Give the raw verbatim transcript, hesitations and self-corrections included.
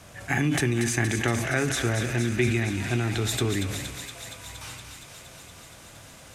Anthony sent it off elsewhere and began another story.